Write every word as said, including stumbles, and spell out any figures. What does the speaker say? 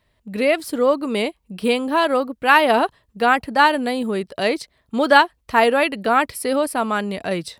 Graves रोगमे घेंघा रोग प्रायः गांठदार नहि होइत अछि मुदा थाइरॉइड गांठ सेहो सामान्य अछि।